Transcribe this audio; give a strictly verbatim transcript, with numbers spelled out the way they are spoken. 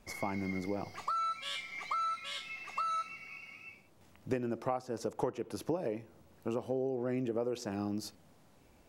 find them as well. Then in the process of courtship display, there's a whole range of other sounds